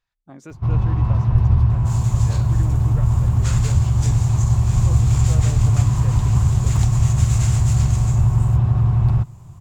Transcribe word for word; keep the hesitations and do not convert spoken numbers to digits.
Nice, that's that's really fascinating. And yeah, I really want to congratulate you on what is not just a survey of the landscape, but